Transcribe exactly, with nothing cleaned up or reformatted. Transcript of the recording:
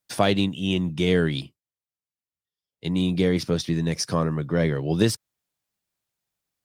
fighting Ian Gary. And Ian Gary's supposed to be the next Conor McGregor. Well, this